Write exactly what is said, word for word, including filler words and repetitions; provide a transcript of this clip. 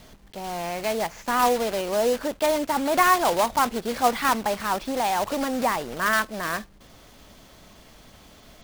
แกแกอย่าเศร้าไปเลยเว้ยคือแกยังจำไม่ได้หรอว่าความผิดที่เขาทำไปคราวที่แล้วคือมันใหญ่มากนะ